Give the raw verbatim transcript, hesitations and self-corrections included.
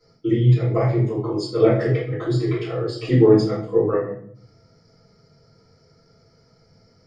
lead and backing vocals, electric and acoustic guitars, keyboards and programming.